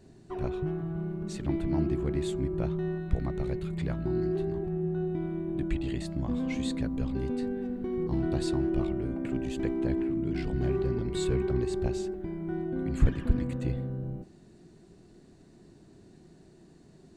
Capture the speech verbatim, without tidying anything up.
Part s'est lentement dévoilé sous mes pas pour m'apparaître clairement maintenant. Depuis l'Iris Noir jusqu'à Burn It, en passant par le clou du spectacle ou le journal d'un homme seul dans l'espace, une fois déconnecté,